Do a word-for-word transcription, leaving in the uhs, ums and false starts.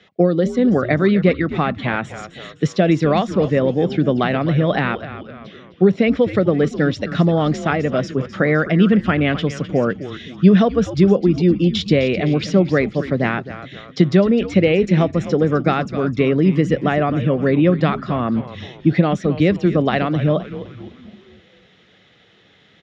or listen wherever you get your podcasts. The studies are also available through the Light on the Hill app. We're thankful for the listeners that come alongside of us with prayer and even financial support. You help us do what we do each day, and we're so grateful for that. To donate today to help us deliver God's Word daily, visit light on the hill radio dot com. You can also give through the Light on the Hill